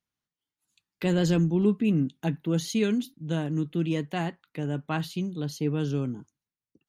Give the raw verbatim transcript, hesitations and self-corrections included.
Que desenvolupin actuacions de notorietat que depassin la seva zona.